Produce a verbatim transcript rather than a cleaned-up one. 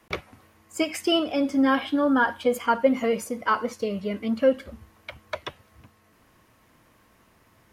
Sixteen international matches have been hosted at the stadium in total.